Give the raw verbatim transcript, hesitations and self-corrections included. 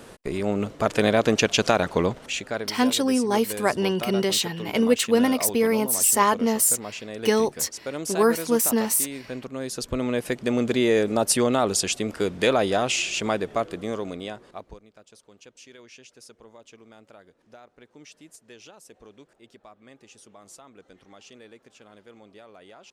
potentially life-threatening condition in which women experience sadness, guilt, worthlessness.